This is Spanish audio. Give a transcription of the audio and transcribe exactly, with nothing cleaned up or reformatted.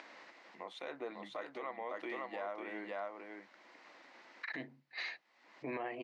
No sé, el del impacto de la moto y ya, breve, ya, breve. Imagínate.